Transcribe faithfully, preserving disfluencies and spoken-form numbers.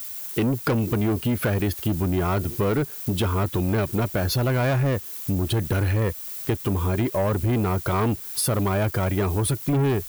इन कंपनियों की फहरिस्त की बुनियाद पर जहां तुमने अपना पैसा लगाया है, मुझे डर है कि तुम्हारी और भी नाकाम सरमायाकारियां हो सकती हैं।